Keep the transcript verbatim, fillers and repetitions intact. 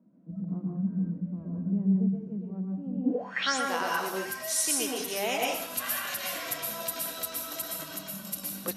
Again, this is Racine. Hang out with Cimetière.